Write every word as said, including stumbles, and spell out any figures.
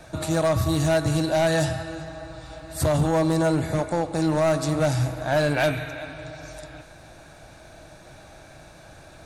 ذكر في هذه الآية فهو من الحقوق الواجبة على العبد.